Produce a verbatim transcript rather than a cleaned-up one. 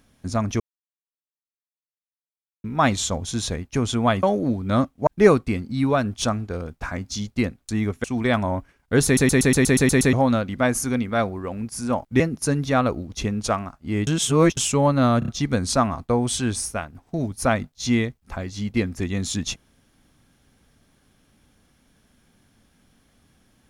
上就卖手是谁？就是外资。周五呢 六点一万张的台积电是一个数量哦。而谁谁谁谁谁谁谁谁谁后呢？礼拜四跟礼拜五融资哦，连增加了五千张啊，也就是说呢，基本上啊都是散户在接台积电这件事情。